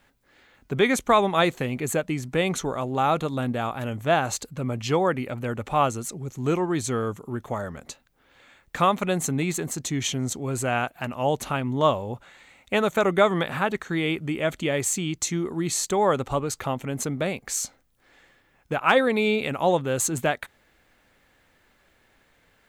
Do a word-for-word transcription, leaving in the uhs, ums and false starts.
The biggest problem, I think, is that these banks were allowed to lend out and invest the majority of their deposits with little reserve requirement. Confidence in these institutions was at an all-time low, and the federal government had to create the F D I C to restore the public's confidence in banks. The irony in all of this is that